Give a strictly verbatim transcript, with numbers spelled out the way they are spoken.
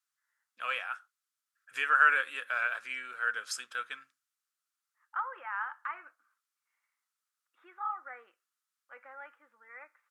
Oh yeah. Have you ever heard of uh, Have you heard of Sleep Token? Oh yeah, I. He's all right. Like I like his lyrics,